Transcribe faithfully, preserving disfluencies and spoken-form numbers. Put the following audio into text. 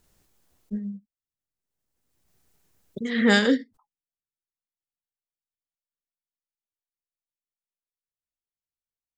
Hum. Aham.